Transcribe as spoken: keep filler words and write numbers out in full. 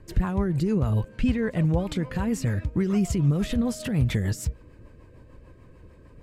Power duo Peter and Walter Kaiser release Emotional Strangers.